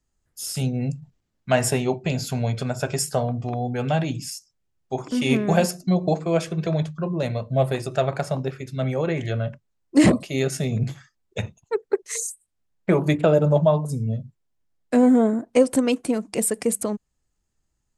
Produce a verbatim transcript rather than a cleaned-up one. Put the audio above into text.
Sim, mas aí eu penso muito nessa questão do meu nariz. Porque o Uhum. resto do meu corpo eu acho que não tem muito problema. Uma vez eu tava caçando defeito na minha orelha, né? Só que, assim, eu vi que ela era normalzinha. Aham. Eu também tenho essa questão.